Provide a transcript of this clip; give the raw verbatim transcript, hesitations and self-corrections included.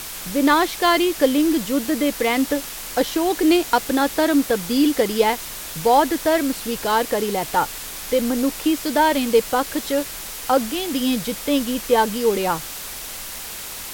विनाशकारी कलिंग जुद्ध दे परैंत्त, अशोक ने अपना धर्म तब्दील करियै बौद्ध धर्म स्वीकार करी लैता ते मनुक्खी सुधारें दे पक्ख च अग्गें दियें जित्तें गी त्यागी ओड़ेआ।